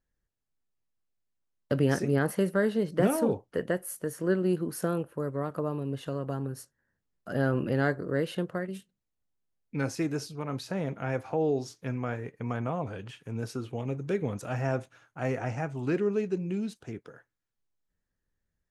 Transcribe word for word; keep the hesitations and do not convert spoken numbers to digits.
A Beyonce, See, Beyonce's version. That's who. no. That, that's that's literally who sung for Barack Obama and Michelle Obama's um inauguration party. Now, see, this is what I'm saying. I have holes in my in my knowledge, and this is one of the big ones. I have I, I have literally the newspaper